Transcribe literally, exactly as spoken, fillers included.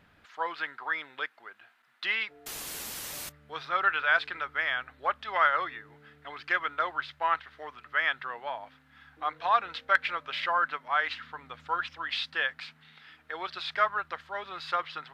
frozen green liquid. D was noted as asking the van, "What do I owe you?" and was given no response before the van drove off. Upon inspection of the shards of ice from the first three sticks, it was discovered that the frozen substance